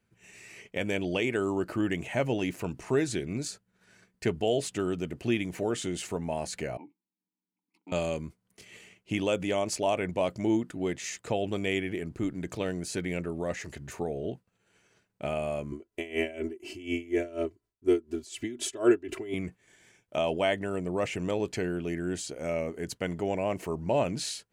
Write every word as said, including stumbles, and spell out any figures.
and then later recruiting heavily from prisons to bolster the depleting forces from Moscow. Um, he led the onslaught in Bakhmut, which culminated in Putin declaring the city under Russian control. Um, and he uh, the, the dispute started between uh, Wagner and the Russian military leaders. Uh, it's been going on for months.